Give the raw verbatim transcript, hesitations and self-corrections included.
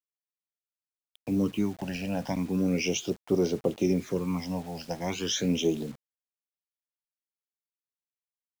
El motiu que origina tan comunes estructures a partir d'informes núvols de gas és senzill.